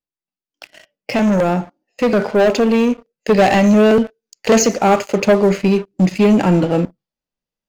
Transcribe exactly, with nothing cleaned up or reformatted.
Camera, Figure Quarterly, Figure Annual, Classic Art Photography und vielen anderen.